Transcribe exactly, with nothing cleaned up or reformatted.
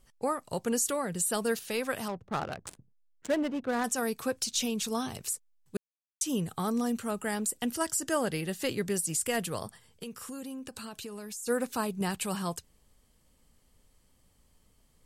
or open a store to sell their favorite health products. Trinity grads are equipped to change lives. With fifteen online programs and flexibility to fit your busy schedule, including the popular Certified Natural Health